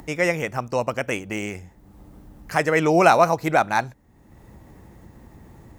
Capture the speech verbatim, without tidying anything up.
นี่ก็ยังเห็นทำตัวปกติดีใครจะไปรู้แหละว่าเขาคิดแบบนั้น